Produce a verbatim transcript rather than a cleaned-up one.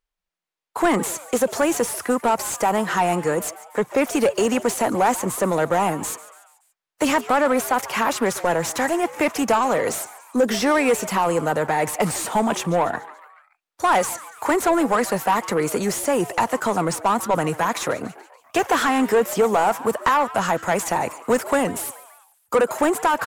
Quince is a place to scoop up stunning high-end goods for fifty to eighty percent less than similar brands. They have buttery soft cashmere sweaters starting at fifty dollars, luxurious Italian leather bags, and so much more. Plus, Quince only works with factories that use safe, ethical, and responsible manufacturing. Get the high-end goods you'll love without the high price tag with Quince. Go to quince dot